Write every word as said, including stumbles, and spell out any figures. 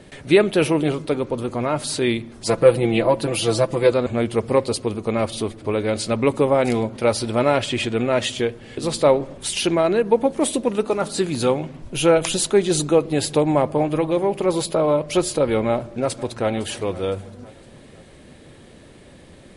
Wiem też również od tego podwykonawcy i zapewni mnie o tym, że zapowiadany na jutro protest podwykonawców polegający na blokowaniu trasy dwanaście, siedemnaście został wstrzymany, bo po prostu podwykonawcy widzą, że wszystko idzie zgodnie z tą mapą drogową, która została przedstawiona na spotkaniu w środę.